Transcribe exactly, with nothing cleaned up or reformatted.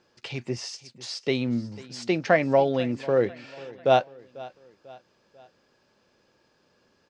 keep this steam steam train rolling through. But